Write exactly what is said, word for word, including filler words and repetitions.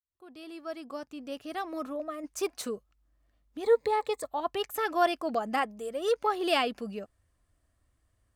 को डेलिभरी गति देखेर म रोमाञ्चित छु। मेरो प्याकेज अपेक्षा गरेको भन्दा धेरै पहिले आइपुग्यो!